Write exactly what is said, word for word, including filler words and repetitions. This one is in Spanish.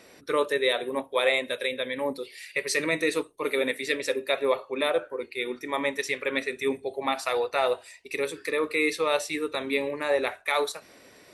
trote de algunos cuarenta, treinta minutos, especialmente eso porque beneficia mi salud cardiovascular, porque últimamente siempre me he sentido un poco más agotado y creo, creo que eso ha sido también una de las causas